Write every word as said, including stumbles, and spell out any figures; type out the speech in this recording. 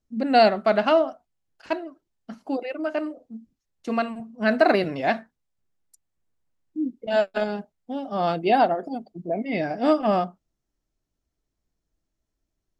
Bener, padahal kan kurir mah kan cuman nganterin ya. Ya, heeh, dia harusnya problemnya ya. Heeh.